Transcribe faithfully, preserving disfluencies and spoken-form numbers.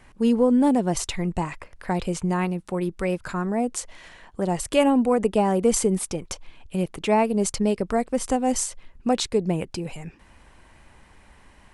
"We will none of us turn back," cried his nine and forty brave comrades. "Let us get on board the galley this instant, and if the dragon is to make a breakfast of us, much good may it do him."